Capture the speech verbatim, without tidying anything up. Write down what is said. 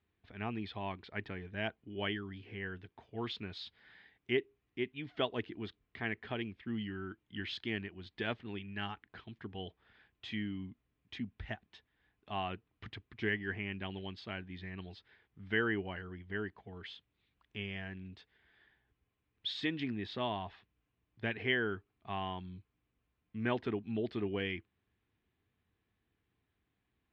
And on these hogs, I tell you, that wiry hair, the coarseness, it it you felt like it was kind of cutting through your your skin. It was definitely not comfortable to to pet, uh, to drag your hand down the one side of these animals. Very wiry, very coarse, and singeing this off, that hair um, melted molted away